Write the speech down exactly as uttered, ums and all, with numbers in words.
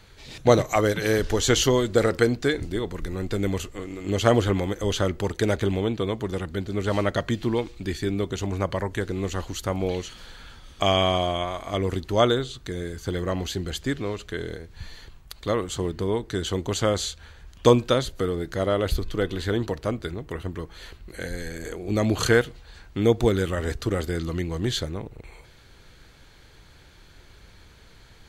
Bueno, a ver, eh, pues eso de repente, digo, porque no entendemos, no sabemos el momento, o sea, el por qué en aquel momento, ¿no? Pues de repente nos llaman a capítulo diciendo que somos una parroquia que no nos ajustamos a, a los rituales, que celebramos sin vestirnos, que, claro, sobre todo que son cosas tontas, pero de cara a la estructura eclesial importantes, ¿no? Por ejemplo, eh, una mujer no puede leer las lecturas del domingo en misa, ¿no?